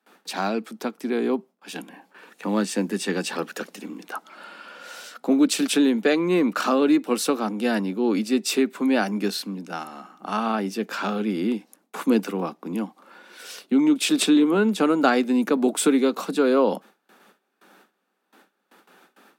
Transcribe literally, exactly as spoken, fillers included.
잘 부탁드려요 하셨네요. 경화 씨한테 제가 잘 부탁드립니다. 공구칠칠 님, 뺑님, 가을이 벌써 간 게 아니고 이제 제 품에 안겼습니다. 아, 이제 가을이 품에 들어왔군요. 육육칠칠 님은 저는 나이 드니까 목소리가 커져요.